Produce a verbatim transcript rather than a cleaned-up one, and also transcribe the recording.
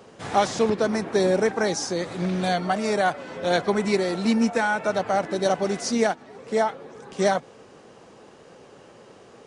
Assolutamente represse in maniera eh, come dire, limitata da parte della polizia che ha, che ha